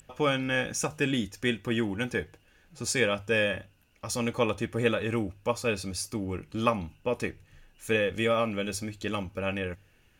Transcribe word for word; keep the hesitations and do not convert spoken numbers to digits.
På en satellitbild på jorden typ, så ser du att det, alltså om du kollar typ på hela Europa så är det som en stor lampa typ. För det, vi använder så mycket lampor här nere.